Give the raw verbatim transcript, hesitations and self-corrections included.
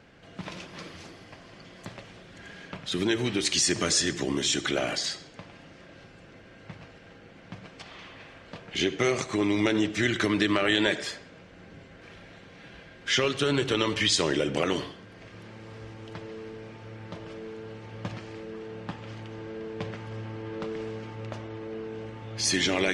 Souvenez-vous de ce qui s'est passé pour Monsieur Klaas. J'ai peur qu'on nous manipule comme des marionnettes. Scholten est un homme puissant, il a le bras long. Ces gens-là